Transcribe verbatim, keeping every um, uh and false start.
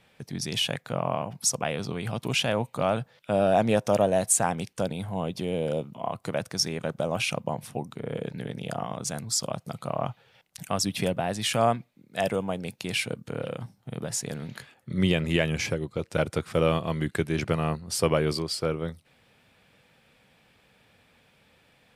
tűzések a szabályozói hatóságokkal. Emiatt arra lehet számítani, hogy a következő években lassabban fog nőni a Zen huszonhatnak a, az ügyfélbázisa. Erről majd még később beszélünk. Milyen hiányosságokat tártak fel a, a működésben a szabályozó szervek?